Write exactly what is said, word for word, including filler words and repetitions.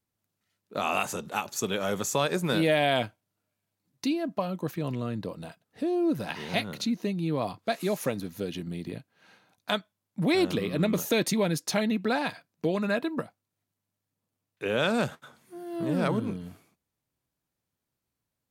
Oh, that's an absolute oversight, isn't it? Yeah. Dear biography online dot net, who the yeah. heck do you think you are? Bet you're friends with Virgin Media. Um, weirdly, um, at number thirty-one is Tony Blair, born in Edinburgh. Yeah. Mm. Yeah, I wouldn't.